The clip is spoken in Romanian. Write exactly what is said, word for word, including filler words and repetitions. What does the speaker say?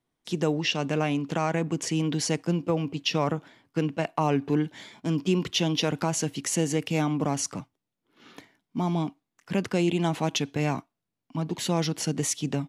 Chidă ușa de la intrare, bâțâindu-se când pe un picior, când pe altul, în timp ce încerca să fixeze cheia în broască. Mamă, cred că Irina face pe ea. Mă duc să o ajut să deschidă.